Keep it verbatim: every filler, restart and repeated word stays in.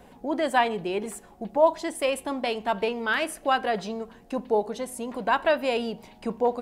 O design deles, o Poco G seis também tá bem mais quadradinho que o Poco G cinco. Dá pra ver aí que o Poco